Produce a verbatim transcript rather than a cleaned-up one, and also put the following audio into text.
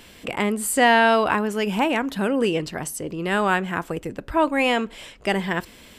And so I was like, hey, I'm totally interested. You know, I'm halfway through the program, gonna have